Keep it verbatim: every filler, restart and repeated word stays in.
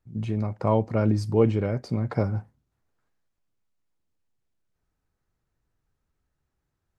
de Natal pra Lisboa direto, né, cara?